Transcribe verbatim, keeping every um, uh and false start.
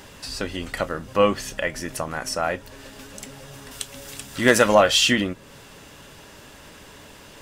so he can cover both exits on that side. You guys have a lot of shooting.